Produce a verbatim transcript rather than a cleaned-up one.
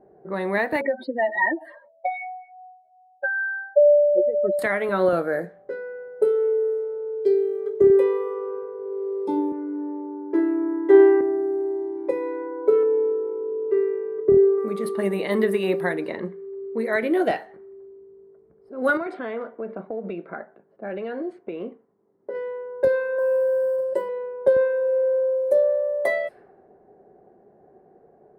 Going right back up to that F. As if we're starting all over. We just play the end of the A part again. We already know that. So one more time with the whole B part. Starting on this B.